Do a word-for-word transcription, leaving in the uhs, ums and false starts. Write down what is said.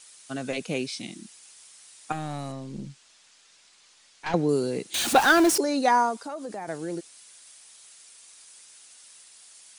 on a vacation. Um, I would. But honestly, y'all, COVID got a really